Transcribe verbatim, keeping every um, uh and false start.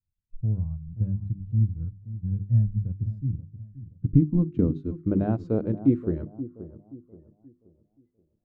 Horon, then to Gezer, and it ends at the sea. The people of Joseph, Manasseh, and Ephraim.